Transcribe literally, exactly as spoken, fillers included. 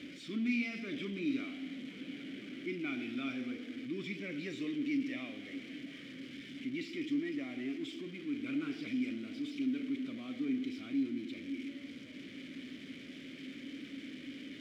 सुन्नी है तो चुन्नी जा, इन्ना लिल्लाहि व। दूसरी तरफ ये जुल्म की इंतहा हो गई कि जिसके चुने जा रहे हैं उसको भी कोई डरना चाहिए अल्लाह से, उसके अंदर कुछ तवाज़ो इंकिसारी होनी चाहिए।